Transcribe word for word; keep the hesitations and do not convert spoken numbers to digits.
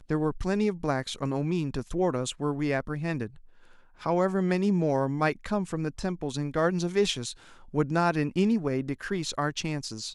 There were plenty of blacks on Omin to thwart us were we apprehended. However many more might come from the temples and gardens of Ishus would not in any way decrease our chances.